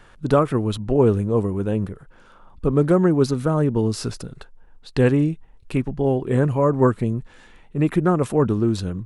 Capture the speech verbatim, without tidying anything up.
The doctor was boiling over with anger, but Montgomery was a valuable assistant, steady, capable, and hard-working, and he could not afford to lose him.